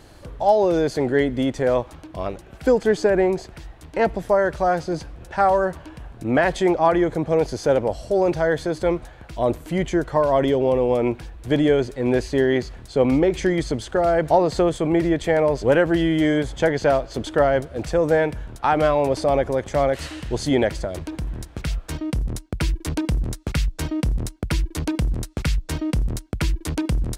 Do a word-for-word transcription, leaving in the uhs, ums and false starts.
All of this in great detail on filter settings, amplifier classes, power, matching audio components to set up a whole entire system on future Car Audio one oh one videos in this series. So make sure you subscribe, all the social media channels, whatever you use, check us out, subscribe. Until then, I'm Alan with Sonic Electronics. We'll see you next time.